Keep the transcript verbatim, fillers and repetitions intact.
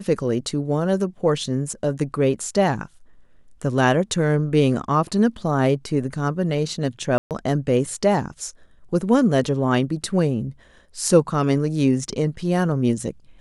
specifically to one of the portions of the great staff, the latter term being often applied to the combination of treble and bass staffs, with one ledger line between, so commonly used in piano music.